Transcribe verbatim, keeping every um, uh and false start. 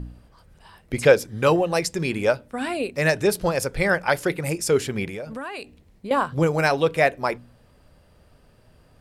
Because no one likes the media. Right. And at this point, as a parent, I freaking hate social media. Right. Yeah. When when I look at my